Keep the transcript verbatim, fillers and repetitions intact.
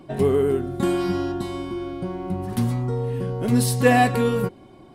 bird and the stack of